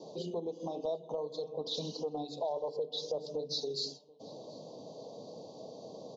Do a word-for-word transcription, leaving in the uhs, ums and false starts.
useful if my web browser could synchronize all of its preferences.